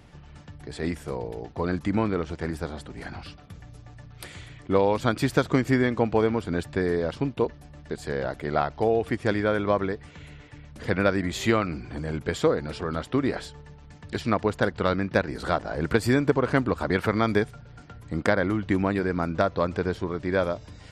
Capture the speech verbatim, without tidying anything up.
que se hizo con el timón de los socialistas asturianos. Los sanchistas coinciden con Podemos en este asunto, pese a que la cooficialidad del bable genera división en el P S O E, no solo en Asturias. Es una apuesta electoralmente arriesgada. El presidente, por ejemplo, Javier Fernández, encara el último año de mandato antes de su retirada